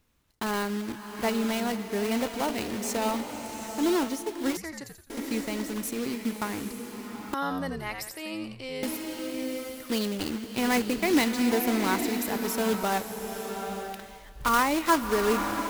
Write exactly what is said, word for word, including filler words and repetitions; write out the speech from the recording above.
um, that you may like really end up loving. So I don't know, just like research a few things and see what you can find. Um, the next thing is cleaning, and I think I mentioned this in last week's episode, but I have really